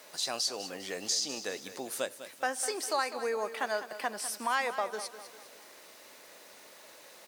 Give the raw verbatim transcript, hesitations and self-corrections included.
像是我们人性的一部分。But it seems like we will kind of kind of smile about this.